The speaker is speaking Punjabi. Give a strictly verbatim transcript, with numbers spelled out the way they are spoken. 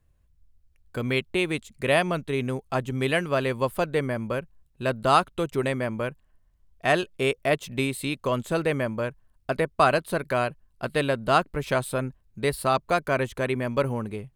ਕਮੇਟੀ ਵਿੱਚ ਗ੍ਰਹਿ ਮੰਤਰੀ ਨੂੰ ਅੱਜ ਮਿਲਣ ਵਾਲੇ ਵਫ਼ਦ ਦੇ ਮੈਂਬਰ, ਲੱਦਾਖ ਤੋਂ ਚੁਣੇ member, L A H D C council ਦੇ ਮੈਂਬਰ ਅਤੇ ਭਾਰਤ ਸਰਕਾਰ ਅਤੇ ਲੱਦਾਖ ਪ੍ਰਸ਼ਾਸਨ ਦੇ ਸਾਬਕਾ ਕਾਰਜਕਾਰੀ ਮੈਂਬਰ ਹੋਣਗੇ।